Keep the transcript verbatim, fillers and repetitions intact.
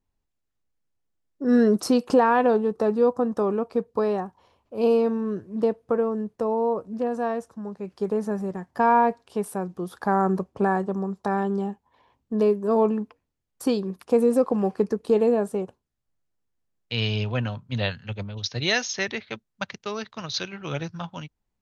Mm, sí, claro, yo te ayudo con todo lo que pueda. Em, de pronto ya sabes como que quieres hacer acá, que estás buscando playa, montaña, de gol. Sí, ¿qué es eso como que tú quieres hacer? Eh, bueno, mira, lo que me gustaría hacer es que más que todo es conocer los lugares más bonitos